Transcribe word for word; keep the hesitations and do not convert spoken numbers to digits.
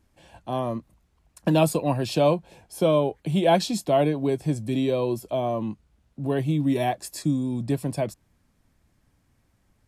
Um, and also on her show. So he actually started with his videos um, where he reacts to different types